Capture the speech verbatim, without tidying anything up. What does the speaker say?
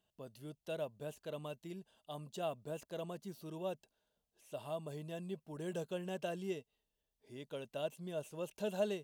पदव्युत्तर अभ्यासक्रमातील आमच्या अभ्यासक्रमाची सुरुवात सहा महिन्यांनी पुढे ढकलण्यात आलीये हे कळताच मी अस्वस्थ झाले.